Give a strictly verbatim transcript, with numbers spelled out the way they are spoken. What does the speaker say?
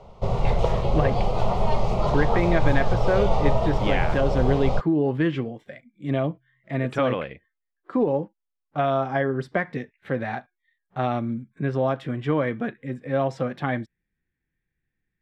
like gripping of an episode. It just yeah. like does a really cool visual thing, you know? And it's totally like, cool. Uh, I respect it for that. Um, and there's a lot to enjoy, but it, it also at times